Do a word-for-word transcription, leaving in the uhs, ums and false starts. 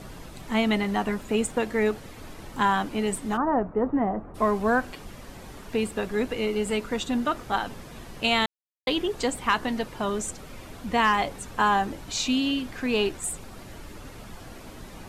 I am in another Facebook group. Um, it is not a business or work Facebook group. It is a Christian book club. And a lady just happened to post that um, she creates